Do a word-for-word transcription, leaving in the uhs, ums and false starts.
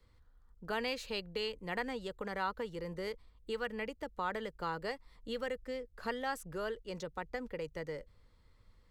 கணேஷ் ஹெக்டே நடன இயக்குனராக இருந்து இவர் நடித்த பாடலுக்காக இவருக்கு 'கல்லாஸ் கேர்ள்' என்ற பட்டம் கிடைத்தது.